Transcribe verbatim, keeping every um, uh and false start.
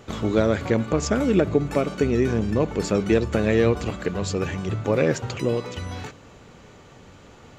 jugadas que han pasado y la comparten y dicen, no, pues adviertan a otros que no se dejen ir por esto, lo otro.